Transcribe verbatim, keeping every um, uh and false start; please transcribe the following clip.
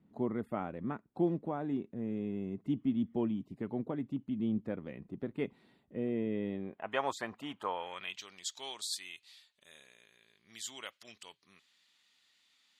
occorre fare, ma con quali eh, tipi di politiche, con quali tipi di interventi? Perché eh, abbiamo sentito nei giorni scorsi eh, misure appunto